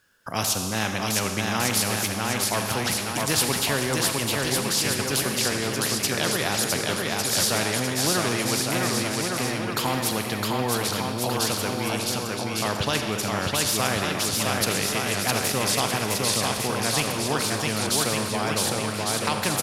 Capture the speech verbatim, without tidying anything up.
For us and them, and you know, it'd be nice, you know, it'd be nice. Our place, this would carry over, this would carry over, this would carry over into every aspect, every aspect of society. I mean, literally, it would, literally, it would get conflict and wars and all the stuff that we are plagued with in our society. You know, so at a philosophical level, so important. I think the work you're doing is so vital. How can